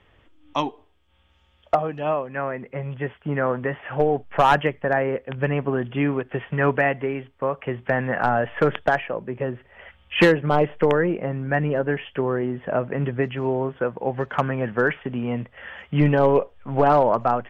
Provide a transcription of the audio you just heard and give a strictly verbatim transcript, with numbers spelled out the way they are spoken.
Oh. Oh, no, no. And, and just, you know, this whole project that I have been able to do with this No Bad Days book has been uh, so special because it shares my story and many other stories of individuals of overcoming adversity. And you know well about